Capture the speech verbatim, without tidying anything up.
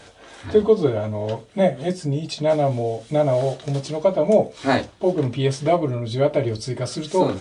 ということで、あのね、エスにひゃくじゅうなな もななをお持ちの方も、はい、ポークの ピーエスダブリュー のじゅうあたりを追加すると、